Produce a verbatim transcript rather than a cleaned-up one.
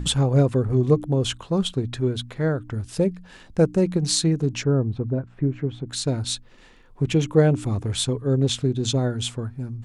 Those, however, who look most closely to his character think that they can see the germs of that future success which his grandfather so earnestly desires for him.